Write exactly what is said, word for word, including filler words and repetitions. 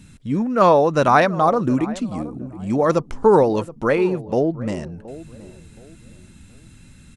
You know that I am not alluding to you. You are the pearl of brave, bold men.